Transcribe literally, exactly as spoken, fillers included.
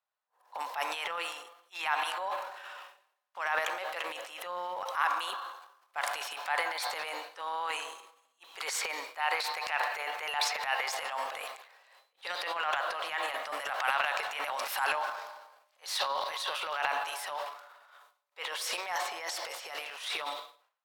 compañero y, y amigo, por haberme permitido a mí participar en este evento y, y presentar este cartel de las edades del hombre. Yo no tengo la oratoria ni el don de la palabra que tiene Gonzalo, eso, eso os lo garantizo, pero sí me hacía especial ilusión